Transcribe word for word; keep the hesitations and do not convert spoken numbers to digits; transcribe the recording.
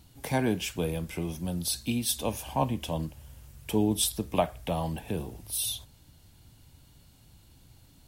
carriageway improvements east of Honiton towards the Blackdown Hills.